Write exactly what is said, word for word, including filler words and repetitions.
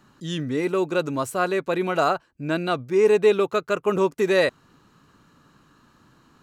ಈ ಮೇಲೋಗ್ರದ್ ಮಸಾಲೆ ಪರಿಮಳ ನನ್ನ ಬೇರೆದೇ ಲೋಕಕ್ ಕರ್ಕೊಂಡ್ ಹೋಗ್ತಿದೆ.